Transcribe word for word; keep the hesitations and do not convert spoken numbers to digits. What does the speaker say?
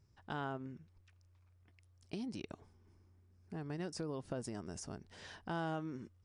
Um, and you. Uh, my notes are a little fuzzy on this one. Um,